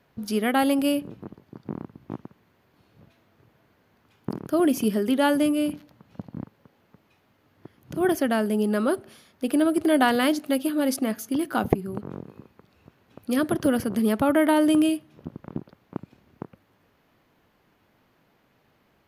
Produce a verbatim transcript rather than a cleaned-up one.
जीरा डालेंगे, थोड़ी सी हल्दी डाल देंगे, थोड़ा सा डाल देंगे नमक, लेकिन नमक इतना डालना है जितना कि हमारे स्नैक्स के लिए काफ़ी हो। यहाँ पर थोड़ा सा धनिया पाउडर डाल देंगे,